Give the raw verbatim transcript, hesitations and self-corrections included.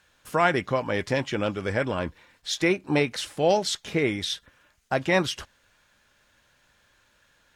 Friday caught my attention under the headline, State Makes False Case Against